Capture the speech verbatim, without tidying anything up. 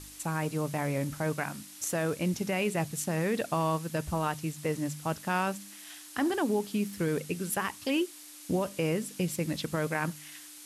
inside your very own program. So in today's episode of the Pilates Business Podcast, I'm going to walk you through exactly what is a signature program